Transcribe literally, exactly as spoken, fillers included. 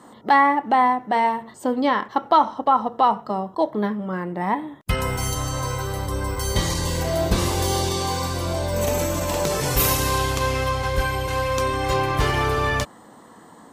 ba ba ba sâu nhả hấp bỏ hấp bỏ hấp bỏ có cục nàng màn ra